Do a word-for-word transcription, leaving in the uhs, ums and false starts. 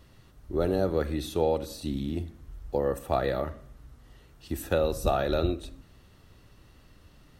Whenever he saw the sea or a fire, he fell silent